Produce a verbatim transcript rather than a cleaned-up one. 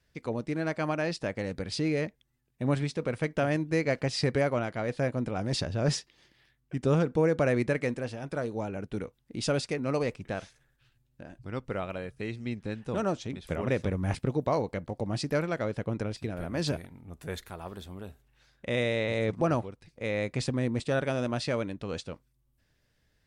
que como tiene la cámara esta que le persigue, hemos visto perfectamente que casi se pega con la cabeza contra la mesa, ¿sabes? Y todo el pobre para evitar que entrase. Ha entrado igual, Arturo. Y ¿sabes qué? No lo voy a quitar. O sea, bueno, pero agradecéis mi intento. No, no, sí. Pero hombre, pero me has preocupado. Que poco más si te abres la cabeza contra la esquina sí, de la mesa. No te descalabres, hombre. Eh, bueno, eh, que se me, me estoy alargando demasiado en, en todo esto.